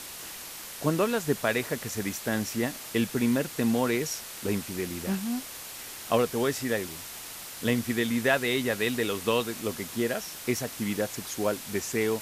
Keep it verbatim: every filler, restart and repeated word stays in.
Cuando hablas de pareja que se distancia, el primer temor es la infidelidad. Uh-huh. Ahora te voy a decir algo. La infidelidad de ella, de él, de los dos, de lo que quieras, es actividad sexual, deseo,